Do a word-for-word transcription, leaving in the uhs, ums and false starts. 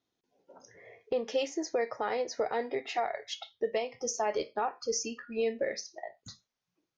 In cases where clients were undercharged, the bank decided not to seek reimbursement.